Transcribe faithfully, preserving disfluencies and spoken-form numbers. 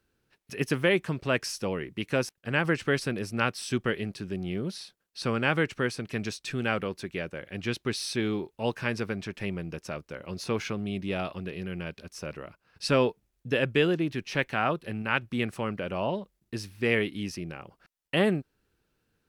It's a very complex story because an average person is not super into the news. So an average person can just tune out altogether and just pursue all kinds of entertainment that's out there on social media, on the internet, et cetera. So the ability to check out and not be informed at all is very easy now. And